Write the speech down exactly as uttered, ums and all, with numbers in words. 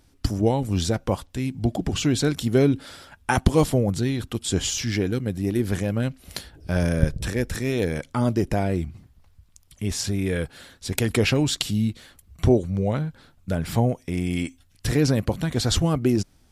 pouvoir vous apporter beaucoup pour ceux et celles qui veulent approfondir tout ce sujet-là, mais d'y aller vraiment euh, très, très euh, en détail. Et c'est, euh, c'est quelque chose qui, pour moi, dans le fond, est très important, que ce soit en business